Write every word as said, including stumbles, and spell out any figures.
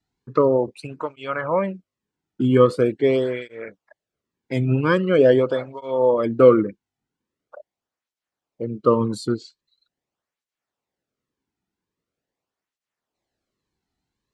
cinco millones hoy y yo sé que en un año ya yo tengo el doble. Entonces,